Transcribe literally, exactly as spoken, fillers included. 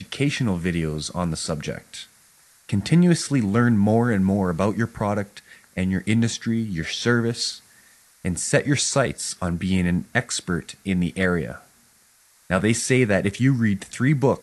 educational videos on the subject. Continuously learn more and more about your product and your industry, your service, and set your sights on being an expert in the area. Now, they say that if you read three books